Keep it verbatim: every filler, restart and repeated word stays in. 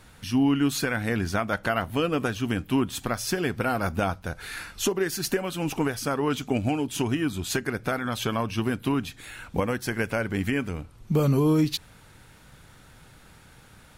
julho será realizada a Caravana das Juventudes para celebrar a data. Sobre esses temas vamos conversar hoje com Ronald Sorriso, secretário nacional de Juventude. Boa noite, secretário, bem-vindo. Boa noite.